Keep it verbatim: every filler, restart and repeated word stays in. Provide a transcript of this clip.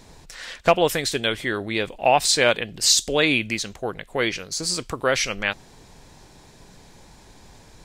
A couple of things to note here. We have offset and displayed these important equations. This is a progression of math.